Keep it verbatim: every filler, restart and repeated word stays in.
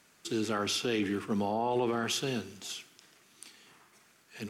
is our Savior from all of our sins. And